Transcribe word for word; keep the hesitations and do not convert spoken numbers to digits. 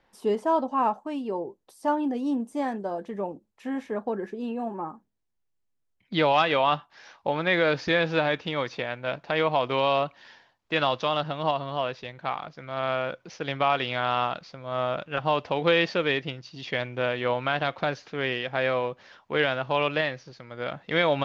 学校的话会有相应的硬件的这种知识或者是应用吗？有啊有啊，我们那个实验室还挺有钱的，它有好多电脑装了很好很好的显卡，什么四零八零啊，什么，然后头盔设备也挺齐全的，有 Meta Quest 三，还有微软的 HoloLens 什么的。因为我们